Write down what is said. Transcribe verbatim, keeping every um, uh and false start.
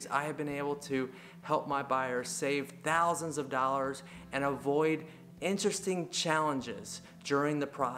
I have been able to help my buyers save thousands of dollars and avoid interesting challenges during the process.